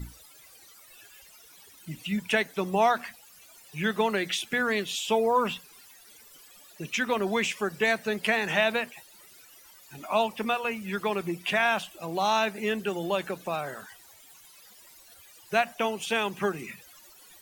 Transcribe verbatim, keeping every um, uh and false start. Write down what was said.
If you take the mark, you're going to experience sores that you're going to wish for death and can't have it. And ultimately, you're going to be cast alive into the lake of fire. That don't sound pretty.